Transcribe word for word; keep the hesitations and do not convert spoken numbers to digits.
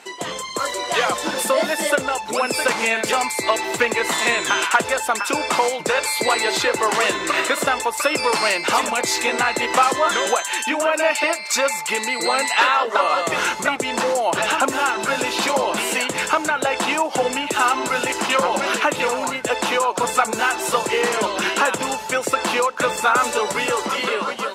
Yeah, so listen up once again, jumps up, fingers in. I guess I'm too cold, that's why you're shivering. It's time for savoring, how much can I devour? What, you wanna hit, just give me one hour. Maybe more, I'm not really sure. See, I'm not like you, homie, I'm really pure. I don't need a cure, cause I'm not so ill. I do feel secure, cause I'm the real deal.